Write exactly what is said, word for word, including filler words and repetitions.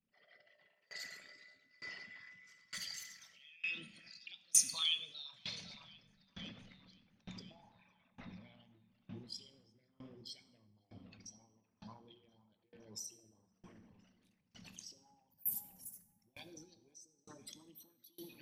That is it.